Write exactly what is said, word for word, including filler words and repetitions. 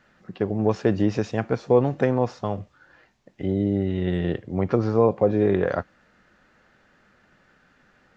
Porque, como você disse, assim, a pessoa não tem noção. E muitas vezes ela pode